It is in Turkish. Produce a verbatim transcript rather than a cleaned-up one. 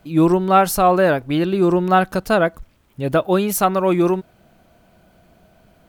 yorumlar sağlayarak, belirli yorumlar katarak ya da o insanlar o yorum